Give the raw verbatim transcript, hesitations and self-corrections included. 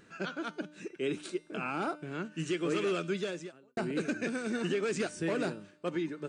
¿Ah? ¿Ah? Y llegó Oiga. saludando y ya decía... Y llegó y decía, hola, papi.